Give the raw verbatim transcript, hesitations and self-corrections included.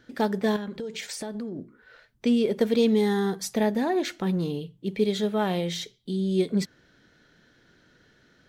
Когда дочь в саду, ты это время страдаешь по ней и переживаешь, и не